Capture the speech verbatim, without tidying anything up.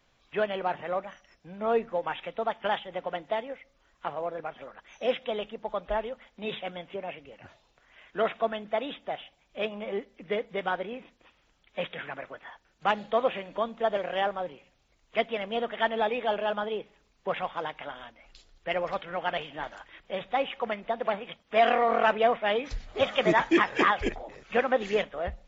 Yo en el Barcelona no oigo más que toda clase de comentarios a favor del Barcelona. Es que el equipo contrario ni se menciona siquiera. Los comentaristas en el, de, de Madrid, esto es una vergüenza. Van todos en contra del Real Madrid. ¿Qué tiene miedo que gane la Liga el Real Madrid? Pues ojalá que la gane. Pero vosotros no ganáis nada. Estáis comentando, parece que perros rabiados ahí. Es que me da asco. Yo no me divierto, ¿eh?